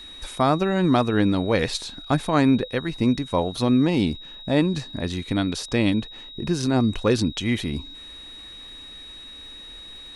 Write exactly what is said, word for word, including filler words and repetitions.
Father and mother in the West, I find everything devolves on me, and, as you can understand, it is an unpleasant duty.